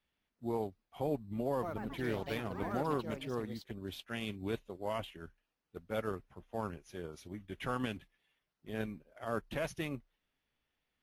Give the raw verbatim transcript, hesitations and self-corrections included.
will hold more, more of the material, material down. The more, more material you can restrain with the washer, the better performance is. So we've determined in our testing